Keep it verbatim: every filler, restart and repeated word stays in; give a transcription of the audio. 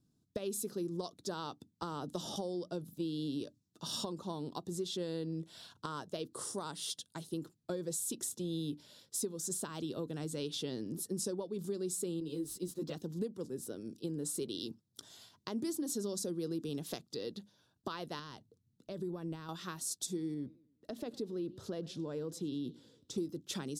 basically locked up uh, the whole of the Hong Kong opposition. Uh, they've crushed, I think, over sixty civil society organisations. And so what we've really seen is, is the death of liberalism in the city. And business has also really been affected by that. Everyone now has to effectively pledge loyalty to the Chinese